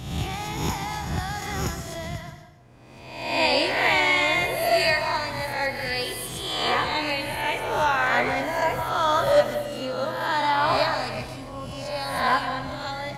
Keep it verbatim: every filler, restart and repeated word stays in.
Hey friends, we are calling this our great team. I'm going to start large. I'm going to start small. So have a cute little cutout. Yeah, like a cute little detail. Yeah.